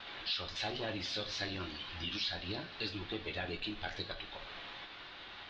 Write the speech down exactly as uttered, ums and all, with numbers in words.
Sortzaileari zor zaion diru-saria ez nuke berarekin partekatuko.